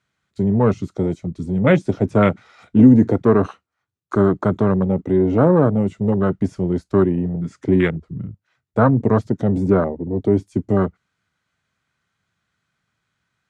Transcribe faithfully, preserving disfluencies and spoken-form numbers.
Ты не можешь рассказать, чем ты занимаешься, хотя люди, которых, к которым она приезжала, она очень много описывала истории именно с клиентами. Там просто камздял. Ну, то есть, типа,